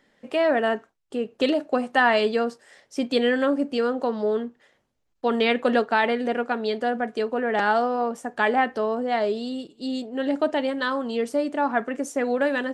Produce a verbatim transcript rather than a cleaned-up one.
Que de verdad, ¿qué, qué les cuesta a ellos si tienen un objetivo en común? Poner, colocar el derrocamiento del Partido Colorado, sacarles a todos de ahí y no les costaría nada unirse y trabajar porque seguro iban a